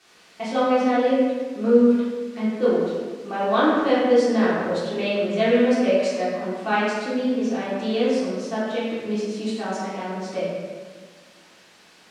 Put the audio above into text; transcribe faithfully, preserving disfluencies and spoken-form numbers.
As long as I lived, moved, and thought, my one purpose now was to make Miserrimus Dexter confide to me his ideas on the subject of Missus Eustace Macallan's death.